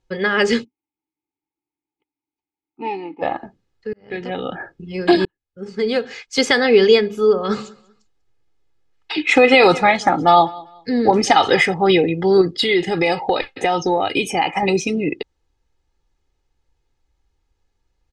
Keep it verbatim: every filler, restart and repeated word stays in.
那就对对对，对，都就这个。没有意思，就就相当于练字了。说这个，我突然想到，我们嗯，小的时候有一部剧特别火，叫做《一起来看流星雨》。